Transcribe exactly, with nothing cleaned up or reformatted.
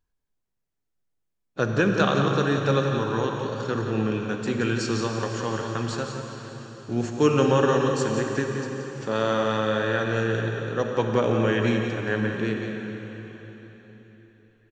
قدمت على اللوتري ثلاث مرات وآخرهم النتيجة اللي لسه ظاهرة في شهر خمسة، وفي كل مرة نوت سيلكتد. فيعني ربك بقى وما يريد، هنعمل ايه؟